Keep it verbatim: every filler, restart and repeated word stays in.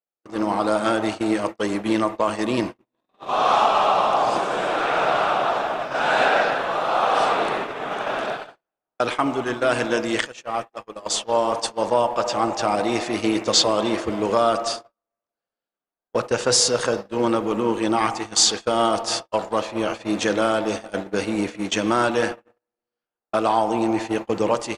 وعلى آله الطيبين الطاهرين. الحمد لله الذي خشعت له الأصوات وضاقت عن تعريفه تصاريف اللغات وتفسخت دون بلوغ نعته الصفات، الرفيع في جلاله، البهي في جماله، العظيم في قدرته،